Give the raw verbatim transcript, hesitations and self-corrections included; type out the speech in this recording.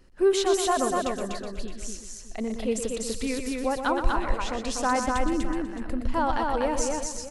Who shall settle the terms of peace? And in case of disputes, what umpire shall decide between them and compel acquiescence?